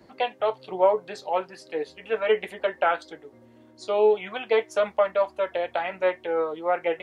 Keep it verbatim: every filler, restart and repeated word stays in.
you can talk throughout this all this test. It is a very difficult task to do. So you will get some point of the time that uh, you are getting